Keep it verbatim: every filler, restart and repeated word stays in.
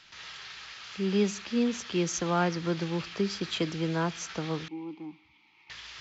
лезгинские свадьбы двух тысячи двенадцатого года